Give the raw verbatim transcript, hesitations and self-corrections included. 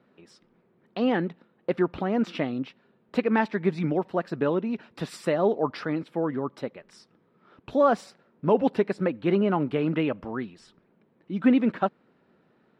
And if your plans change, Ticketmaster gives you more flexibility to sell or transfer your tickets. Plus, mobile tickets make getting in on game day a breeze. You can even cut